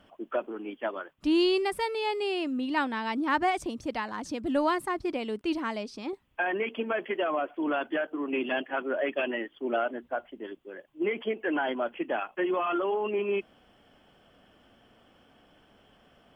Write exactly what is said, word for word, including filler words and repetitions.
ခုကပ်လို့နေကြပါတယ်ဒီ၂၂ရက်နေ့မီးလောင်တာကညာဘက်အချိန်ဖြစ်တာလားရှင်ဘလို့ကစဖြစ်တယ်လို့သိထားလဲရှင်အဲနေခင်းမဖြစ်တာပါဆိုလာပြသူတို့နေလမ်းထားပြီးတော့အဲ့ကနေဆိုလာနဲ့စဖြစ်တယ်လို့ပြောတယ်နေခင်းတနိုင်မှာဖြစ်တာတရွာလုံးနီးနီး